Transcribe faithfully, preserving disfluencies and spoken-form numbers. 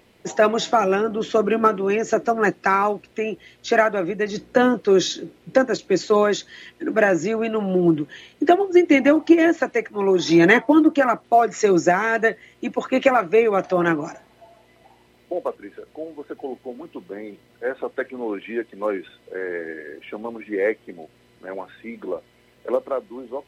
Estamos falando sobre uma doença tão letal que tem tirado a vida de tantos, tantas pessoas no Brasil e no mundo. Então vamos entender o que é essa tecnologia, né? Quando que ela pode ser usada e por que que ela veio à tona agora? Bom, Patrícia, como você colocou muito bem, essa tecnologia que nós é, chamamos de ECMO, né, uma sigla, ela traduz